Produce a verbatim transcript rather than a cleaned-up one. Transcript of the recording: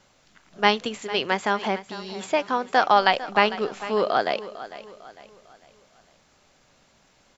buying things to make myself happy, is that counted, or like buying good food, or like